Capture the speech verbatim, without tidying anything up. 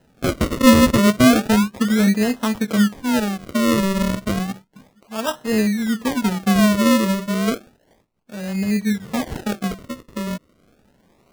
Comme T D M T S, hein, c'est comme si, euh, si euh, pour avoir ces visiteurs de, de, de, de, de, de, euh, mais de France,